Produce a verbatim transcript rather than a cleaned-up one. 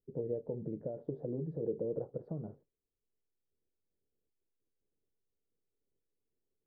que podría complicar su salud y sobre todo otras personas.